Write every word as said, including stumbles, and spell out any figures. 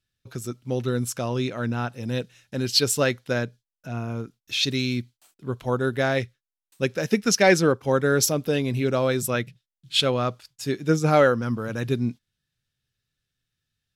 because Mulder and Scully are not in it. And it's just like that uh, shitty reporter guy. Like, I think this guy's a reporter or something. And he would always like show up to, this is how I remember it. I didn't,